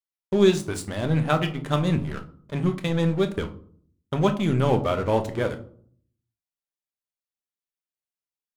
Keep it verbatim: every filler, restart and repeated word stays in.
Who is this man, and how did he come in here, and who came in with him? And what do you know about it altogether?"